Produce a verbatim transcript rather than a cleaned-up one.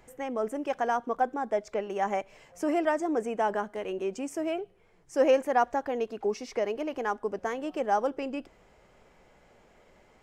इसने मुलजिम के खिलाफ मुकदमा दर्ज कर लिया है। सुहेल राजा मजीद आगाह करेंगे। जी सुहेल, सुहेल से रब्ता करने की कोशिश करेंगे, लेकिन आपको बताएंगे कि रावलपिंडी